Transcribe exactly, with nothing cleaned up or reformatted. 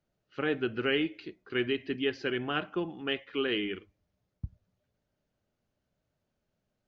Fred Drake credette di essere Marco McClare.